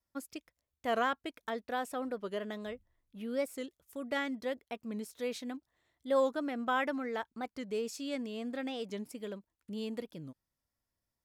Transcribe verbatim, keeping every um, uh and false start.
Diagnostic, തെറാപ്പിക് ultrasound ഉപകരണങ്ങൾ യുഎസിൽ food and drug അഡ്മിനിസ്ട്രേഷനും ലോകമെമ്പാടുമുള്ള മറ്റ് ദേശീയ നിയന്ത്രണ ഏജൻസികളും നിയന്ത്രിക്കുന്നു.